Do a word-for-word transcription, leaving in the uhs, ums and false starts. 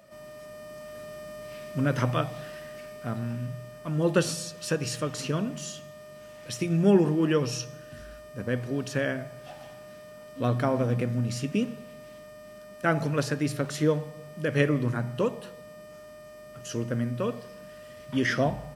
una etapa amb, amb moltes satisfaccions. Estic molt orgullós d'haver pogut ser l'alcalde d'aquest municipi, tant com la satisfacció d'haver-ho donat tot, absolutament tot, i això